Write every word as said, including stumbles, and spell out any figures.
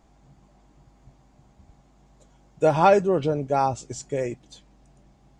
The hydrogen gas escaped.